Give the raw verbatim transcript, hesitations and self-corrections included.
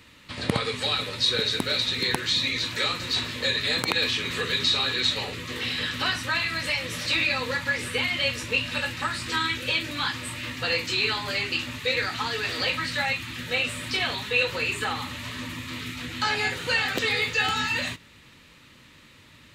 By the violence as investigators seize guns and ammunition from inside his home. Plus, writers and studio representatives meet for the first time in months. But a deal in the bigger Hollywood labor strike may still be a ways off. I am Sam J. Dye.